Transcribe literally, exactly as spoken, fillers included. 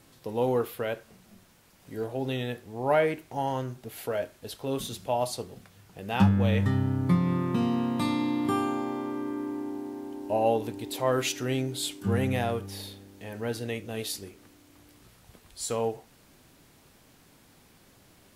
the lower fret, you're holding it right on the fret as close as possible, and that way all the guitar strings ring out and resonate nicely. So